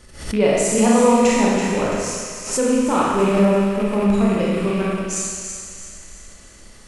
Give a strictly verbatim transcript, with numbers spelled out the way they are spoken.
Yes, we have a long trail before us, so we thought we'd better perform part of it before breakfast.